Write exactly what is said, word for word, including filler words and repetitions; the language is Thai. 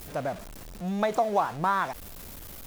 แต่แบบไม่ต้องหวานมาก